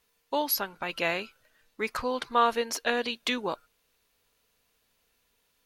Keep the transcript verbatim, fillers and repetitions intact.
all sung by Gaye, recalled Marvin's early doo-wop.